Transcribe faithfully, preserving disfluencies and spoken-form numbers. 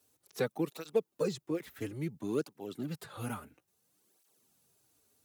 ژےٚ کوٚرتھس بہٕ پٔزۍ پٲٹھۍ فلمی بٲتھ بوزنٲوتھ حٲران۔